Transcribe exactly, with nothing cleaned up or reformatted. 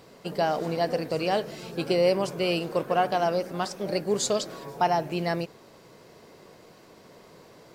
unidad territorial y que debemos de incorporar cada vez más recursos para dinamizar